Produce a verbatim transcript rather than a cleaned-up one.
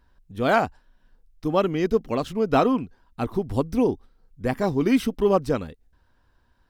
জয়া, তোমার মেয়ে তো পড়াশোনায় দারুণ আর খুব ভদ্র। দেখা হলেই সুপ্রভাত জানায়।